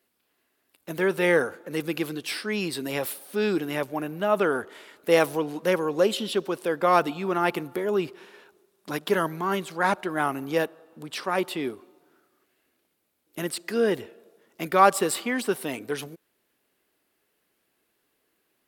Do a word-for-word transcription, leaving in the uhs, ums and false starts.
And they're there, and they've been given the trees, and they have food, and they have one another. They have, they have a relationship with their God that you and I can barely like get our minds wrapped around, and yet we try to. And it's good. And God says, here's the thing. There's